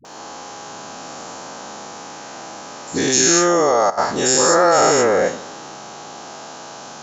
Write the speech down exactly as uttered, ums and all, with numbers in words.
Ты чего? Не спрашивай.